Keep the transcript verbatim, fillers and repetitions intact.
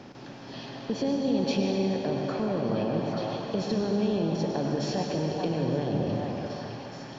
Within the interior of Korolev is the remains of the second inner ring.